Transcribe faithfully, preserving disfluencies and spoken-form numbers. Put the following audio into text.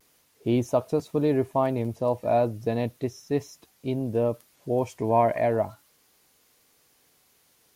He successfully refined himself as a geneticist in the post-war era.